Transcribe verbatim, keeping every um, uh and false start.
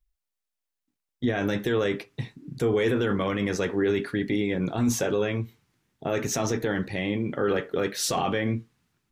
Yeah, and like they're like the way that they're moaning is like really creepy and unsettling. Uh, like it sounds like they're in pain or like like sobbing.